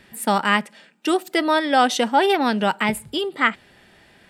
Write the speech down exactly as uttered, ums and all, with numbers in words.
ساعت جفتمان لاشه هایمان را از این پهن